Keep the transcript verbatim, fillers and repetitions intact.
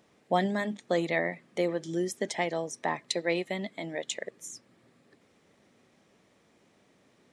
One month later, they would lose the titles back to Raven and Richards.